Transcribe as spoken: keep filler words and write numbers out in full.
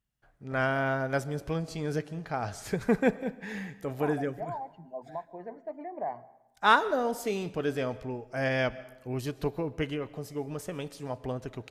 Na, nas minhas plantinhas aqui em casa. Então, por ah, exemplo... Mas é ótimo, alguma coisa você deve lembrar. Ah, não, sim. Por exemplo, é, hoje eu, tô, eu peguei, eu consegui algumas sementes de uma planta que eu